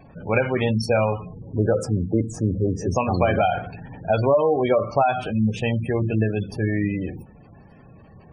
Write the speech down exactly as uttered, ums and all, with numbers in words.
Whatever we didn't sell, we got some bits and pieces on the way back. As well, we got Clash and Machine Fuel delivered to